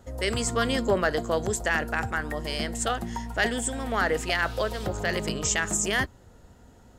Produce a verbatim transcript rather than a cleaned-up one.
به میزبانی گنبد کاووس در بهمن ماه امسال و لزوم معرفی ابعاد مختلف این شخصیت